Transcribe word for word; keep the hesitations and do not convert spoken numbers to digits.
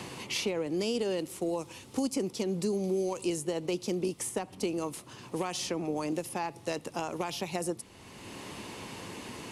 share in NATO, and for Putin can do more is that they can be accepting of Russia more, and the fact that uh, Russia has its